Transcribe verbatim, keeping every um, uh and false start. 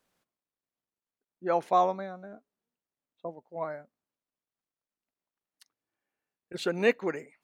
Y'all follow me on that? It's awful quiet. It's iniquity.